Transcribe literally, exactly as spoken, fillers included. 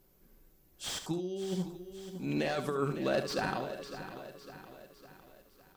School never lets out.